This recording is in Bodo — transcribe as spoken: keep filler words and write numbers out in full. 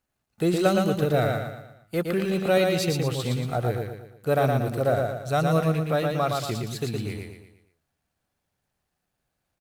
दैज्लां बोथोरा एप्रिलनिफ्राय दिसेम्बरसिम आरो गोरान बोथोरा जानुवारिनिफ्राय मार्चसिम सोलियो।